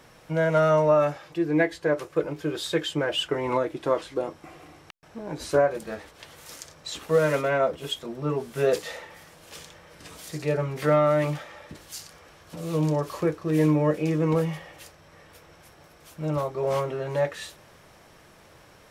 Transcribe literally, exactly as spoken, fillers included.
And then I'll uh, do the next step of putting them through the six mesh screen like he talks about. I decided to spread them out just a little bit to get them drying a little more quickly and more evenly. And then I'll go on to the next